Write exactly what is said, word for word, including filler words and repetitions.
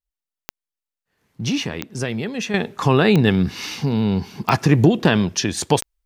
Dzisiaj zajmiemy się kolejnym hmm, atrybutem czy sposobem